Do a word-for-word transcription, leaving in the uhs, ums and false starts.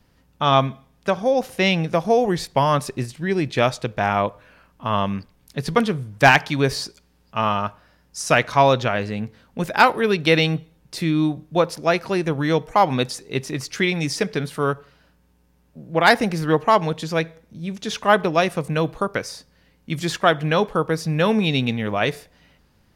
Um, the whole thing, the whole response is really just about, um, it's a bunch of vacuous uh, psychologizing without really getting to what's likely the real problem. It's it's it's treating these symptoms for what I think is the real problem, which is like, you've described a life of no purpose. You've described no purpose, no meaning in your life.